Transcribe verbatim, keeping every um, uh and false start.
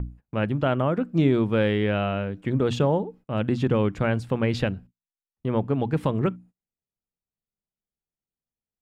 Và chúng ta nói rất nhiều về uh, chuyển đổi số, uh, digital transformation. Nhưng một cái, một cái phần rất